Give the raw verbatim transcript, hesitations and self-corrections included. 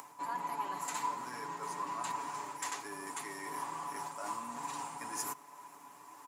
de personas este, que están en